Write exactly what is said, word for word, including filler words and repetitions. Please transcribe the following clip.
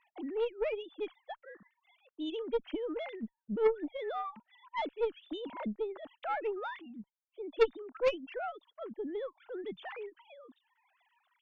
and made ready his supper, eating the two men, bones and all, as if he had been a starving lion, and taking great draughts of the milk from the giant's hills.